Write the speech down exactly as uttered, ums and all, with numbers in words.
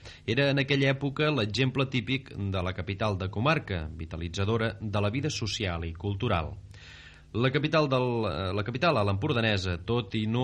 Era en aquella època l'exemple típic de la capital de comarca, vitalitzadora de la vida social i cultural. La capital, del, la capital a l'empordanesa, tot i no